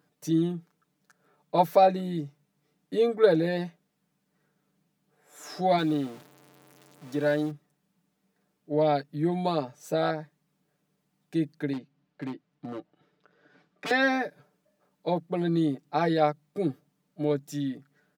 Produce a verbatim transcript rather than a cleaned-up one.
tim ofali ingwele fuani jirain wa yuma sa kekle kle mu ke okpulni ayaku moti